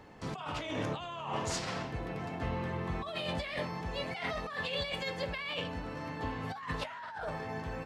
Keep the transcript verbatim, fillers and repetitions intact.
fucking art! Oh, you do? You never fucking listen to me!